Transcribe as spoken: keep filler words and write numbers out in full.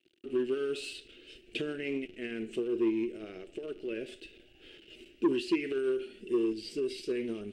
reverse turning, and for the uh, forklift, the receiver is this thing on